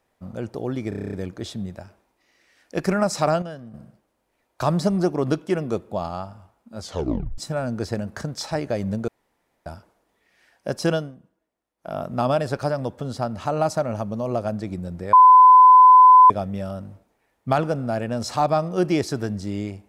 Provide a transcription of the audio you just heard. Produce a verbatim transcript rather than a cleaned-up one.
떠올리게 될 것입니다. 그러나 사랑은 감성적으로 느끼는 것과 실천하는 것에는 큰 차이가 있는 겁니다. 저는 남한에서 가장 높은 산 한라산을 한번 올라간 적이 있는데요. 가면 맑은 날에는 사방 어디에서든지